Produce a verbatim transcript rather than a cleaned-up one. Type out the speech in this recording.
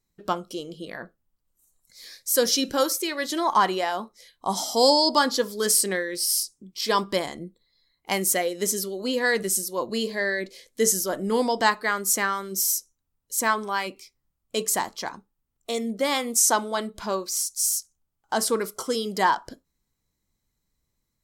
debunking here. So she posts the original audio. A whole bunch of listeners jump in and say, this is what we heard. This is what we heard. This is what normal background sounds sound like, et cetera. And then someone posts a sort of cleaned up